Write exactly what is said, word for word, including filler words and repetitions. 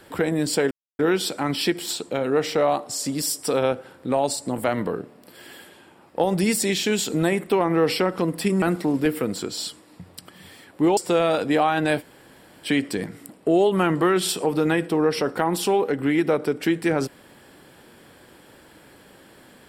Ukrainian sailors and ships uh, Russia seized uh, last November. On these issues, NATO and Russia continue mental differences. We also uh, the I N F Treaty. All members of the NATO-Russia Council agree that the treaty has